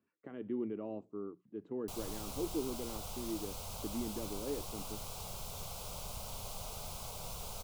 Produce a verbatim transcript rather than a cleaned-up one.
kind of doing it all for the Taurus right now. And hopefully he'll get an opportunity to, to be in double A at some point.